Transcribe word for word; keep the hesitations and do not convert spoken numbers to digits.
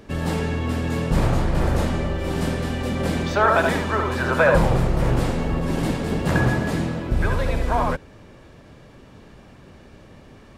Sir, a new cruise is available. Building in progress.